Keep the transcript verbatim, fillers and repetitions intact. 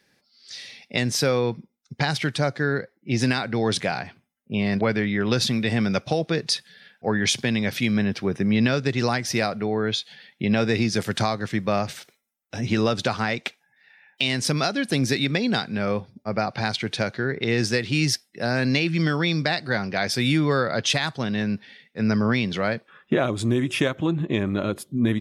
And so Pastor Tucker, he's an outdoors guy. And whether you're listening to him in the pulpit or you're spending a few minutes with him, you know that he likes the outdoors. You know that he's a photography buff. He loves to hike. And some other things that you may not know about Pastor Tucker is that he's a Navy Marine background guy. So you were a chaplain in, in the Marines, right? Yeah, I was a Navy chaplain and a Navy